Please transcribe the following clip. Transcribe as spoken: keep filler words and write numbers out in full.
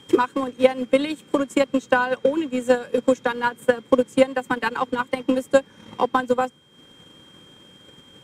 machen und ihren billig produzierten Stahl ohne diese Ökostandards produzieren, dass man dann auch nachdenken müsste, ob man sowas